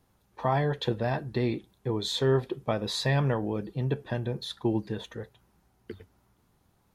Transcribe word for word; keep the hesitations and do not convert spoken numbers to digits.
Prior to that date it was served by the Samnorwood Independent School District.